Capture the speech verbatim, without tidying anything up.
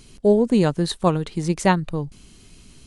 All the others followed his example.